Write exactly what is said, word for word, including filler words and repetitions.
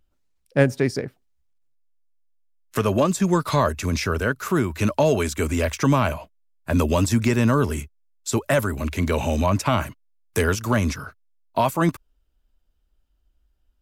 and stay safe. For the ones who work hard to ensure their crew can always go the extra mile, and the ones who get in early so everyone can go home on time, there's Grainger, offering